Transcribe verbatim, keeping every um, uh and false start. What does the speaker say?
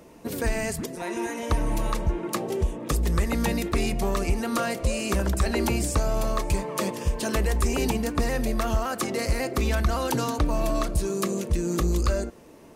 Fast. There's been many, many people in my D M telling me so. Okay, okay. Can't let the teen in the pen be my heart in the egg. Me I know no what to do. Uh.